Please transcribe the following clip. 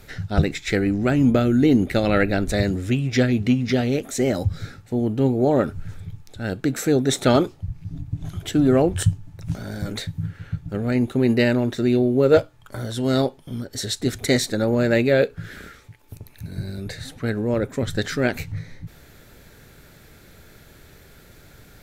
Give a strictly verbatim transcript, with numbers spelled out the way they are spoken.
Alex Cherry, Rainbow Lynn, Carla Aragante and V J D J X L for Doug Warren. So big field this time, two-year-olds, and the rain coming down onto the all-weather as well. It's a stiff test and away they go, and spread right across the track.